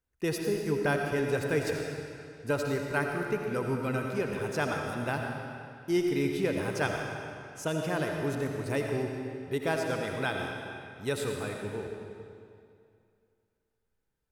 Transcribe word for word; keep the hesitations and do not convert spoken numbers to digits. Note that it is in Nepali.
त्यस्तै एउटा खेल जस्तै छ जसले प्राकृतिक लघुगणकीय ढाँचामा भन्दा एक रेखीय ढाँचामा सङ्ख्यालाई बुझ्ने बुझाइको विकास गर्ने हुनाले यसो भएको हो।